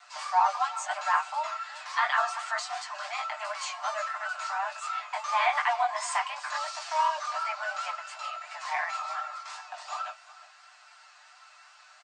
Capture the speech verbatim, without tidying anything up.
frog once at a raffle, and I was the first one to win it, and there were two other Kermit the Frogs, and then I won the second Kermit the Frog, but they wouldn't give it to me because Harry won, won them.